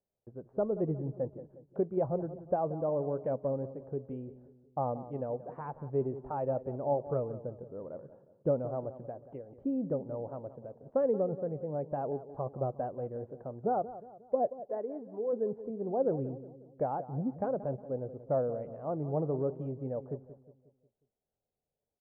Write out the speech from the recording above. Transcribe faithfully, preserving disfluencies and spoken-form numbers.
is that some of it is incentive. Could be a hundred thousand dollar workout bonus. It could be, um, you know, half of it is tied up in all pro incentives or whatever. Don't know how much of that's guaranteed. Don't know how much of that's a signing bonus or anything like that. We'll talk about that later if it comes up. But that is more than Stephen Weatherly got, and he's kind of penciled in as a starter right now. I mean, one of the rookies, you know, could